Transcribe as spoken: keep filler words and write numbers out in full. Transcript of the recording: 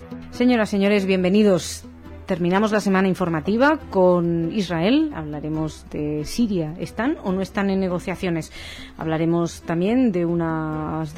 Señoras, señores, bienvenidos. Terminamos la semana informativa con Israel, hablaremos de Siria. ¿Están o no están en negociaciones? Hablaremos también de unas